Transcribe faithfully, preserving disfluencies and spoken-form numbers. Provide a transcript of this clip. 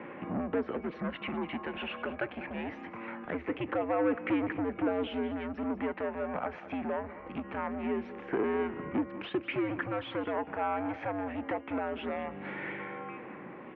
bez obecności ludzi, także szukam takich miejsc. A jest taki kawałek piękny plaży między Lubiatowem a Stilo i tam jest, jest przepiękna, szeroka, niesamowita plaża.